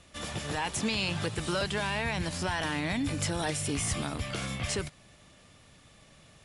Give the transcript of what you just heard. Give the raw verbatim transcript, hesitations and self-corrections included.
That's me, with the blow dryer and the flat iron, until I see smoke. So